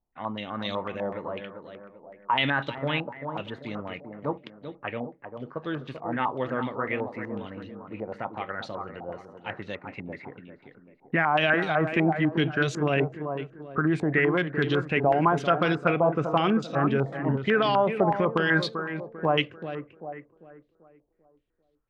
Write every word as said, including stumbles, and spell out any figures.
on the on the over there, but like I am at the point of just being like, nope, nope, I don't, I don't. The Clippers just are not worth our regular season money. We got to stop talking ourselves into this. I think that continues here. Yeah, I, I think you could just like producer David could just take all my stuff I just said about the Suns and just repeat it all for the Clippers. Like, like, like, like.